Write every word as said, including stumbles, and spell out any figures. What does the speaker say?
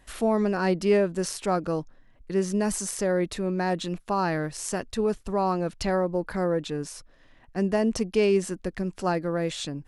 form an idea of this struggle, it is necessary to imagine fire set to a throng of terrible courages, and then to gaze at the conflagration.